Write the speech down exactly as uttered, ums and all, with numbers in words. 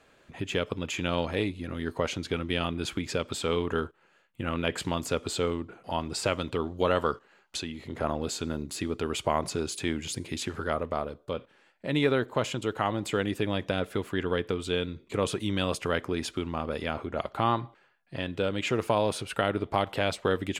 hit you up and let you know, hey, you know, your question's going to be on this week's episode, or, you know, next month's episode on the seventh or whatever. So you can kind of listen and see what the response is too, just in case you forgot about it. But any other questions or comments or anything like that, feel free to write those in. You can also email us directly, spoonmob at yahoo dot com. And uh, make sure to follow, subscribe to the podcast wherever you get